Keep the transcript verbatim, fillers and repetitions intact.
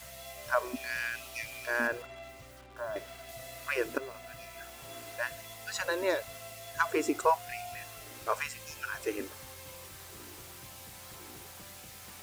ทำงานงานเปลี่ยนตลอดเลยนะเพราะฉะนั้นเนี่ยถ้าฟิสิกอลเปลี่ยนเนี่ยเราฟิสิกอลอาจจะเห็น